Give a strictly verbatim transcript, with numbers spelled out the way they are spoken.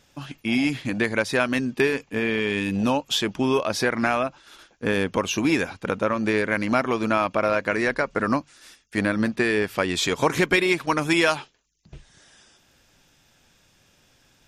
y desgraciadamente eh, no se pudo hacer nada eh, por su vida. Trataron de reanimarlo de una parada cardíaca, pero no, finalmente falleció. Jorge Peris, buenos días.